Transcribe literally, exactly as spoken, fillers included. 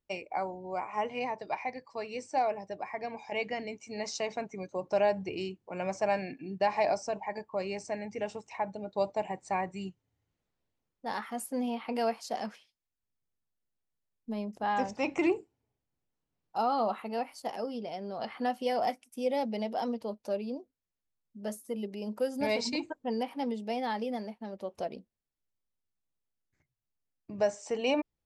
إيه، او هل هي هتبقى حاجة كويسة ولا هتبقى حاجة محرجة ان انتي الناس شايفة انتي متوترة قد ايه، ولا مثلا ده هيأثر بحاجة كويسة ان انتي لو شفتي حد متوتر هتساعديه؟ لا، احس ان هي حاجة وحشة قوي. ما ينفعش. تفتكري؟ اه، حاجة وحشة قوي، لانه احنا في اوقات كتيرة بنبقى متوترين، بس اللي بينقذنا في ماشي. الموقف ان احنا مش باين علينا ان احنا متوترين. بس ليه